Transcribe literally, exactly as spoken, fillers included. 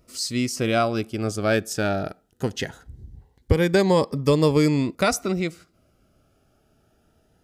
в свій серіал, який називається «Ковчег». Перейдемо до новин кастингів.